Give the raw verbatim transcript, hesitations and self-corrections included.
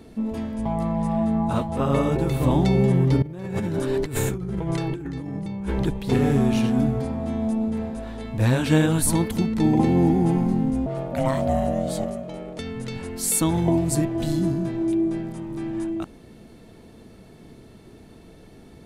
À pas de vent, de mer, de feu, de loup, de piège, bergère sans troupeau, glaneuse, sans épis.